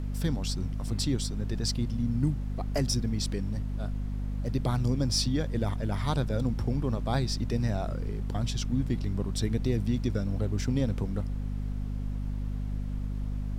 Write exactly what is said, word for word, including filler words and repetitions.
fem år siden og for ti år siden, at det, der skete lige nu, var altid det mest spændende. Ja. Er det bare noget, man siger, eller, eller har der været nogle punkter undervejs i den her øh, branches udvikling, hvor du tænker, det har virkelig været nogle revolutionerende punkter?